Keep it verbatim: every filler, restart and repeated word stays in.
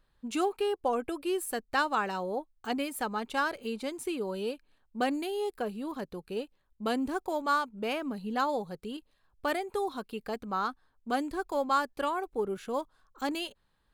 જો કે, પોર્ટુગીઝ સત્તાવાળાઓ અને સમાચાર એજન્સીઓએ બંનેએ કહ્યું હતું કે બંધકોમાં બે મહિલાઓ હતી, પરંતુ હકીકતમાં બંધકોમાં ત્રણ પુરુષો અને